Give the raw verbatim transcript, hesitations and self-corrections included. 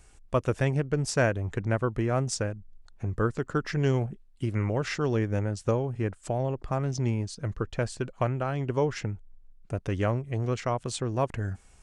But the thing had been said and could never be unsaid, and Bertha Kircher knew, even more surely than as though he had fallen upon his knees and protested undying devotion, that the young English officer loved her.